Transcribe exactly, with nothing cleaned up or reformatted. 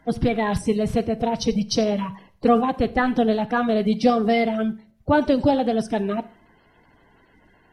Non spiegarsi le sette tracce di cera trovate tanto nella camera di John Vehrehan quanto in quella dello Scarnat.